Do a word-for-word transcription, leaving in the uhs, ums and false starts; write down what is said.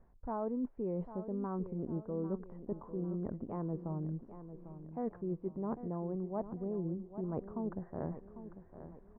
Proud and fierce as a mountain eagle looked the queen of the Amazons. Heracles did not know in what way he might conquer her.